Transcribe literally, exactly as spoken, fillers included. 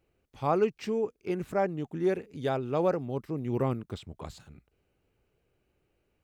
فالج چھُ اِنفرٛا نیوٗکلیر یا لووَر موٹر نیوٗرون قٕسمُک آسان.